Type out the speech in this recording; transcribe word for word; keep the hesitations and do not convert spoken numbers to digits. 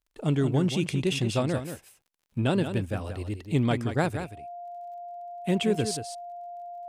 under one G conditions on Earth. None have been validated in microgravity. Enter the